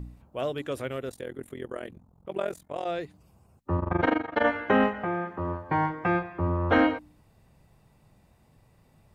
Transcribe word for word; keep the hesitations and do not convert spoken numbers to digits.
Well, because I know that they're good for your brain. God bless. Bye.